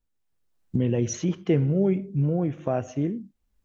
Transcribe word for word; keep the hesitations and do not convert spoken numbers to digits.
Me la hiciste muy, muy fácil